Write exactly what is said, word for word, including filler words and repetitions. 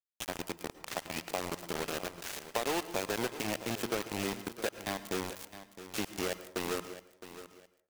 But also they're looking at integrating the